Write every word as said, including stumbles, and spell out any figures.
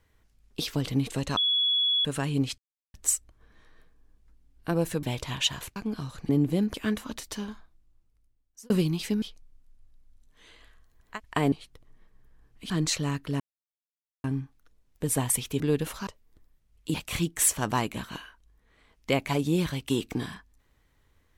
Ich wollte nicht weiter, für war hier nicht Platz. Aber für Weltherrschaft auch. In Wimp antwortete, so wenig für mich. Ein nicht. Ein Schlag lang besaß ich die blöde Frau. Ihr Kriegsverweigerer, der Karrieregegner,